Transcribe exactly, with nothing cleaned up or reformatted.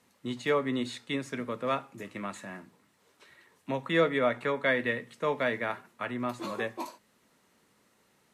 日曜日に出勤することはできません。木曜日は教会で祈祷会がありますので、